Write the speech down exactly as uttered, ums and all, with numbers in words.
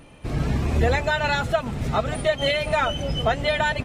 తెలంగాణ రాష్ట్రం అభివృద్ధి ధ్యేయంగా పనిచేయడానికి